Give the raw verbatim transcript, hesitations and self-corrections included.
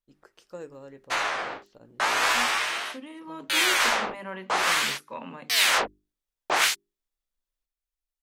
行く機会があればって言ってたんです。それはどうやって決められてたんですか？まあ